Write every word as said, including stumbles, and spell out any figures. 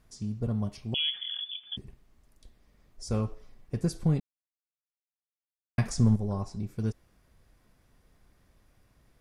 but a much lower altitude. So at this point, maximum velocity for this